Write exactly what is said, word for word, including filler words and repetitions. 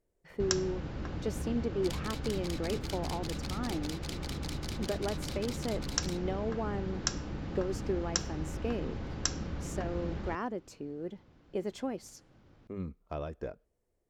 who just seem to be happy and grateful all the time. But let's face it, no one goes through life unscathed. So gratitude is a choice. Mm, I like that.